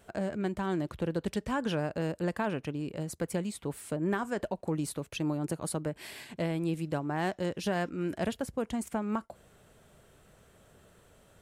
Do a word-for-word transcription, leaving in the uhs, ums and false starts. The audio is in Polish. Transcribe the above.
mentalny, który dotyczy także lekarzy, czyli specjalistów, nawet okulistów przyjmujących osoby niewidome, że reszta społeczeństwa ma